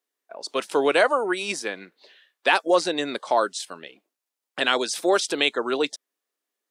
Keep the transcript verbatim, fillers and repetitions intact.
But for whatever reason, that wasn't in the cards for me. And I was forced to make a really